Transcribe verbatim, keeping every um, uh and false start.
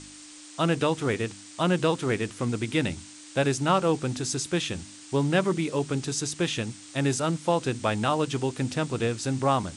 Unadulterated, unadulterated from the beginning, that is not open to suspicion, will never be open to suspicion, and is unfaulted by knowledgeable contemplatives and Brahmins.